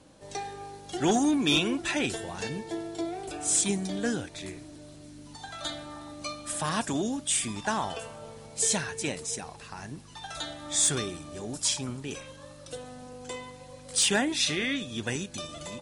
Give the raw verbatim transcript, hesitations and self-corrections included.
如鸣佩环，心乐之。伐竹取道，下见小潭，水游清冽。泉石以为底，